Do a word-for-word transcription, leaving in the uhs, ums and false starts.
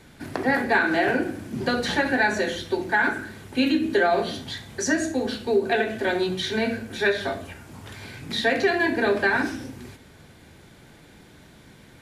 Gargamel do trzech razy sztuka, Filip Droszcz, Zespół Szkół Elektronicznych w Rzeszowie. Trzecia nagroda